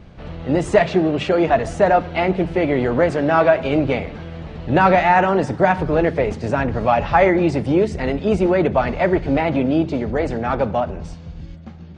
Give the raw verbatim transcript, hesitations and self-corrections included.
In this section, we will show you how to set up and configure your Razer Naga in-game. The Naga add-on is a graphical interface designed to provide higher ease of use and an easy way to bind every command you need to your Razer Naga buttons.